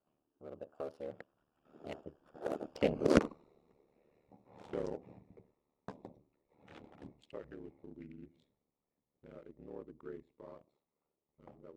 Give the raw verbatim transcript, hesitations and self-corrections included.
a little bit closer at the tin. So, start here with the leaves. Now ignore the gray spots. Uh, that